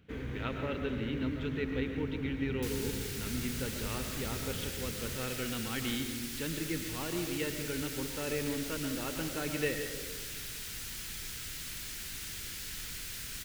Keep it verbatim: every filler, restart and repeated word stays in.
ವ್ಯಾಪಾರದಲ್ಲಿ ನಮ್ಮ ಜೊತೆ ಪೈಪೋಟಿಗೆ ಇಳಿದಿರೋರು ನಮಗಿಂತ ಜಾಸ್ತಿ ಆಕರ್ಷಕವಾದ ಪ್ರಚಾರಗಳನ್ನ ಮಾಡಿ ಜನರಿಗೆ ಭಾರಿ ರಿಯಾಯಿತಿಗಳನ್ನ ಕೊಡ್ತಾರೇನೋ ಅಂತ ನಂಗೆ ಆತಂಕ ಆಗಿದೆ.